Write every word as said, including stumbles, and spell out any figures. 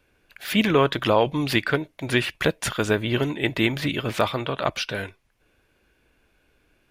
Viele Leute glauben, sie könnten sich Plätze reservieren, indem sie ihre Sachen dort abstellen.